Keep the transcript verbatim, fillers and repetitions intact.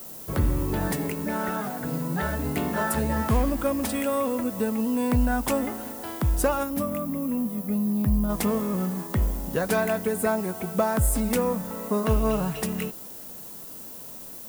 Come come to you with them in a co. Sango mulungi binyimako. Jagala twezange kubasi yo.